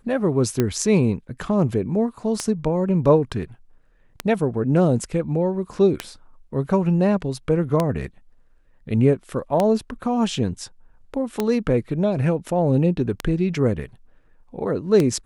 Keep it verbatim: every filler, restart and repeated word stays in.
Never was there seen a convent more closely barred and bolted. Never were nuns kept more recluse, or golden apples better guarded. And yet, for all his precautions, poor Felipe could not help falling into the pit he dreaded, or at least